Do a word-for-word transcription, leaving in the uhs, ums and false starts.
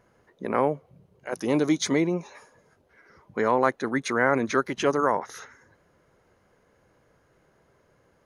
You know, at the end of each meeting, we all like to reach around and jerk each other off.